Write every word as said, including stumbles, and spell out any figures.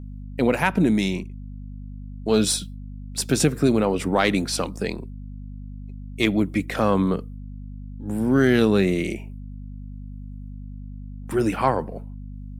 And what happened to me was, specifically when I was writing something, it would become really, really horrible.